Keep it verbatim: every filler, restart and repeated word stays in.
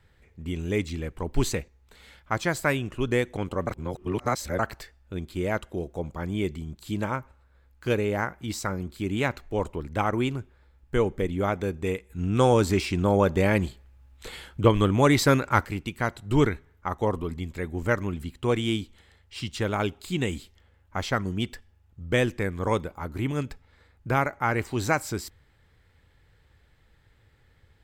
din legile propuse. Aceasta include controlul noului contract încheiat cu o companie din China, căreia i s-a închiriat portul Darwin pe o perioadă de nouăzeci și nouă de ani. Domnul Morrison a criticat dur acordul dintre guvernul Victoriei și cel al Chinei, așa numit Belt and Road Agreement, dar a refuzat să